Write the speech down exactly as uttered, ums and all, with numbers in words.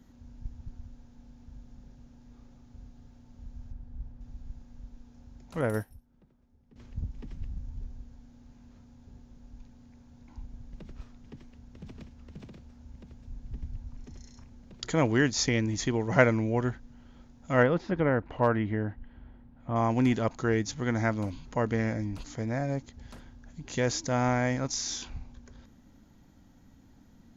Whatever. It's kind of weird seeing these people ride on water. Alright, let's look at our party here. Um, we need upgrades. We're going to have a Barbarian Fanatic. Guest die. Let's...